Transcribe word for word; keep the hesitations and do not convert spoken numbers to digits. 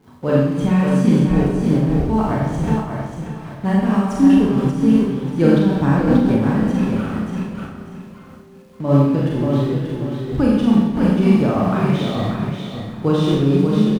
我离家信步信步坡而下，难道粗树林间有着拔根点拔的家？某一个主日会众会约有二十人，我是唯一